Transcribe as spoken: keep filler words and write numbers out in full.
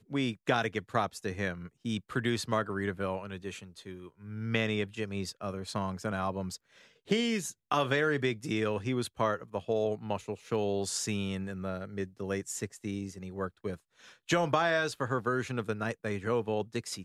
we got to give props to him. He produced Margaritaville in addition to many of Jimmy's other songs and albums. He's a very big deal. He was part of the whole Muscle Shoals scene in the mid to late sixties, and he worked with Joan Baez for her version of The Night They Drove Old Dixie